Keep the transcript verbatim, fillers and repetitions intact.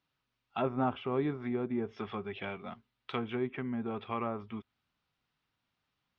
از نقشه‌های زیادی استفاده کردم، تا جایی که مدادها را از دوست